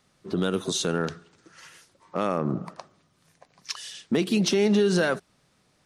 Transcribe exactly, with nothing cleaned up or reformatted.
The medical center. Um, making changes at